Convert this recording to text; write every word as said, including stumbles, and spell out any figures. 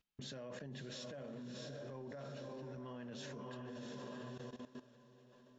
himself into a stone that rolled up to the miner's foot.